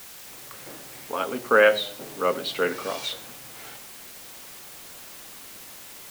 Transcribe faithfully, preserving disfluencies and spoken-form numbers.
Lightly press, rub it straight across.